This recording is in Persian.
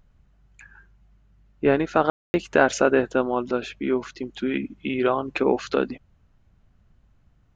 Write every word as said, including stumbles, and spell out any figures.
یعنی فقط یک درصد احتمال داشت بیفتیم توی ایران که افتادیم.